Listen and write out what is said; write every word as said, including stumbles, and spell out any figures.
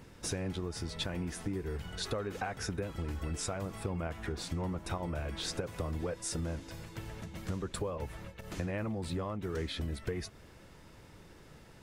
Los Angeles' Chinese theater started accidentally when silent film actress Norma Talmadge stepped on wet cement. Number twelve. An animal's yawn duration is based